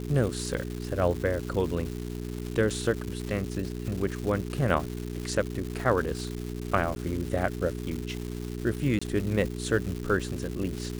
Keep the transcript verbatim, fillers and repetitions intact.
"No, sir," said Albert coldly. "There are circumstances in which one cannot, except through cowardice, I offer you that refuge. Refuse to admit certain persons at least.